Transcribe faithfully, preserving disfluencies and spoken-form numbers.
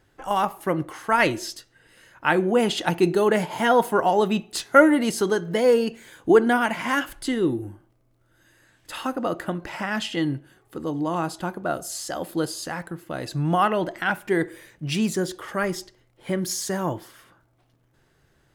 off from Christ. I wish I could go to hell for all of eternity so that they would not have to. Talk about compassion for the lost. Talk about selfless sacrifice modeled after Jesus Christ himself.